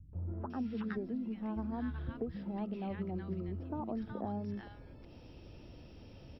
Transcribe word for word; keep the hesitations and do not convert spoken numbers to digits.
wahnsinnige Riesenhaare haben, bisher genau wie mein Mieter. Und ähm,